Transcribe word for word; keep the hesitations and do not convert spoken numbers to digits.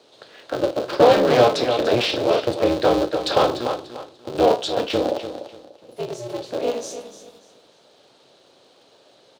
And that the primary articulation work is being done with the tongue, not the jaw.